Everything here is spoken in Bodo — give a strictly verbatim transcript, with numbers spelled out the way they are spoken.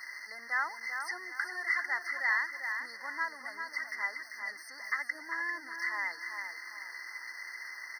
लेन्डाव सोमखोर हाग्राफोरा मेगन नालौनायनि थाखाय मोनसे आगोमा नुथाय।